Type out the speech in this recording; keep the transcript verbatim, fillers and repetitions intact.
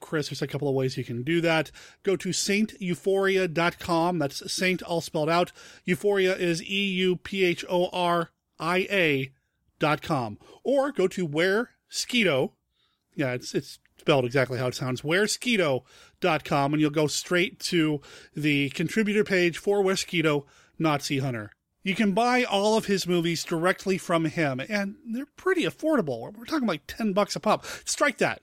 Chris, there's a couple of ways you can do that. Go to saint euphoria dot com. That's Saint all spelled out. Euphoria is E U P H O R I A dot com. Or go to Wearskeeto. Yeah, it's, it's spelled exactly how it sounds. Wearskeeto dot com, and you'll go straight to the contributor page for Wearskeeto, Nazi Hunter. You can buy all of his movies directly from him, and they're pretty affordable. We're talking like ten bucks a pop. Strike that.